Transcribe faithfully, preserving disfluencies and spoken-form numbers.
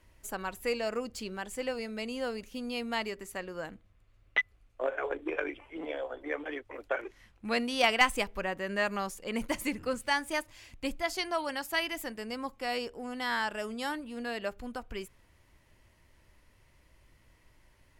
A Marcelo Rucci. Marcelo, bienvenido. Virginia y Mario te saludan. Hola, buen día Virginia, buen día Mario, ¿cómo están? Buen día, gracias por atendernos en estas circunstancias. Te está yendo a Buenos Aires, entendemos que hay una reunión y uno de los puntos principales